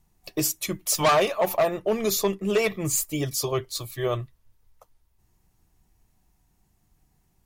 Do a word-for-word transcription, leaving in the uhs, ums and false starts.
Ist Typ zwei auf einen ungesunden Lebensstil zurückzuführen.